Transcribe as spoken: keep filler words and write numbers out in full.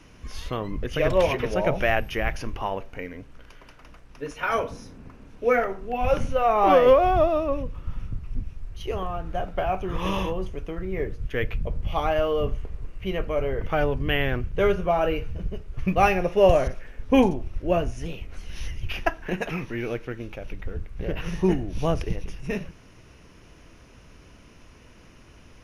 some. It's like a, it's like a bad Jackson Pollock painting. This house. Where was I? Oh. John, that bathroom has been closed for thirty years. Jake. A pile of peanut butter. Pile of man. There was a body lying on the floor. Who was it? Read it like freaking Captain Kirk. Yeah. Who was it?